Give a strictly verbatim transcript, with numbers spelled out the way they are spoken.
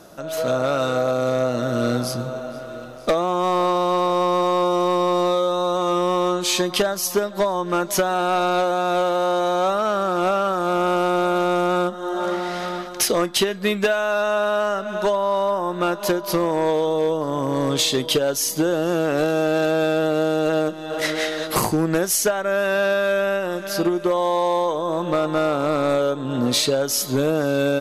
از شکست قامتم تا که دیدم قامت تو شکسته، خون سرت رو دامنم نشسته.